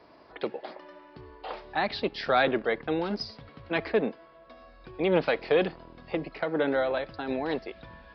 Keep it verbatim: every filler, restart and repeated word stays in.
I actually tried to break them once, and I couldn't. And even if I could, they'd be covered under our lifetime warranty.